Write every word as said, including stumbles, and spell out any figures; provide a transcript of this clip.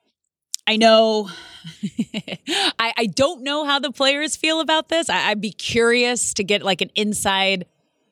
I know, I, I don't know how the players feel about this. I, I'd be curious to get like an inside